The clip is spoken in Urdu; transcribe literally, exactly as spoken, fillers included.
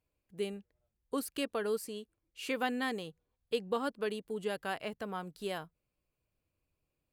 دن اس کے پڑوسی شیونّا نے ایک بہت بڑی پوجا کا اہتمام کیا۔